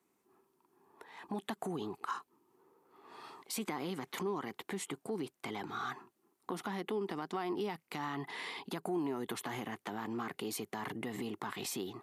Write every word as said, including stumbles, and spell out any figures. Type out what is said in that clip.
Mutta kuinka? Sitä eivät nuoret pysty kuvittelemaan, koska he tuntevat vain iäkkään ja kunnioitusta herättävän markiisitar de Villeparisin.